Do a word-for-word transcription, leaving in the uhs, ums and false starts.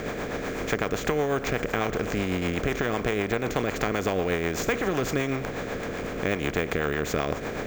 check out the store, check out the Patreon page, and until next time, as always, thank you for listening, and you take care of yourself.